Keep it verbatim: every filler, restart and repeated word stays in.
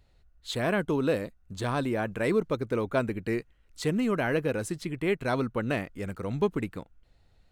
Share ஆட்டோவுல ஜாலியா driver பக்கத்துல உக்காந்துகிட்டு சென்னையோட அழக ரசிச்சுக்கிட்டே டிராவல் பண்ண எனக்கு ரொம்ப பிடிக்கும்.